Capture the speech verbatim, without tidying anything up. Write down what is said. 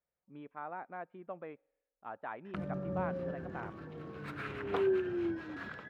มีภาระหน้าที่ต้องไปจ่ายหนี้ให้กับที่บ้านหรืออะไรก็ตาม